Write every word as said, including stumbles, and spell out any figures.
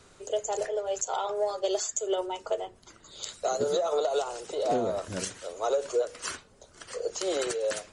برت على علوي تعاموا قال اختي لو ما يكونن يعني أغلى على عنتي مالت تي